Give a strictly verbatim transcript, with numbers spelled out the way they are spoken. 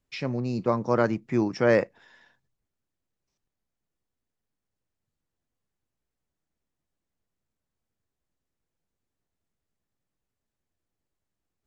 siamo unito ancora di più, cioè